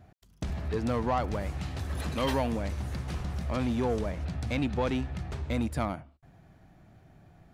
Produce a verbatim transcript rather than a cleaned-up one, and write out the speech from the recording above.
There's no right way, no wrong way, only your way. Anybody, anytime.